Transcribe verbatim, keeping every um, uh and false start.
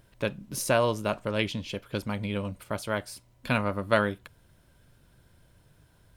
that sells that relationship, because Magneto and Professor X kind of have a very